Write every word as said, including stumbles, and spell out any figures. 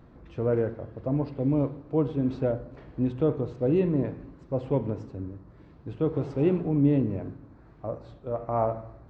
человека, потому что мы пользуемся не столько своими способностями, не столько своим умением, а, а